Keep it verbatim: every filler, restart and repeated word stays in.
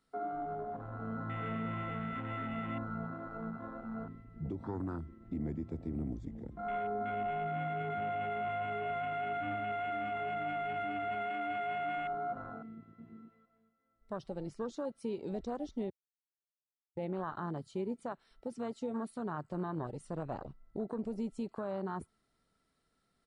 Duhovna i meditativna muzika. Poštovani slušalci, večerašnjoj pripremila Ana Ćirica posvećujemo sonatama Morisa Ravela. U kompoziciji koja je nastala